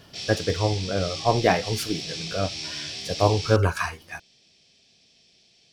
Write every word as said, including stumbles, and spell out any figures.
น่าจะเป็นห้องเอ่อห้องใหญ่ห้องสวีทเนี่ยมันก็จะต้องเพิ่มราคาอีกครับ